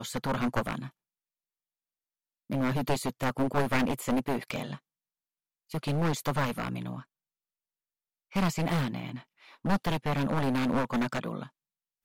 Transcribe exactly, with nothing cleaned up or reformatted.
tuossa turhan kovana. Minua hytisyttää, kun kuivaan itseni pyyhkeellä. Jokin muisto vaivaa minua. Heräsin ääneen, moottoripyörän ulinaan ulkona kadulla.